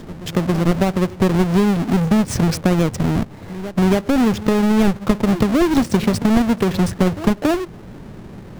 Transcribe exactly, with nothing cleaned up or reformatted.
чтобы зарабатывать первые деньги и быть самостоятельной. Но я помню, что у меня в каком-то возрасте, сейчас не могу точно сказать в каком,